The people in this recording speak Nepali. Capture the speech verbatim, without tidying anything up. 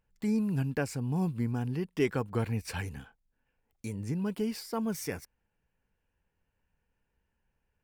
तिन घन्टासम्म विमानले टेक अफ गर्ने छैन। इन्जिनमा केही समस्या छ।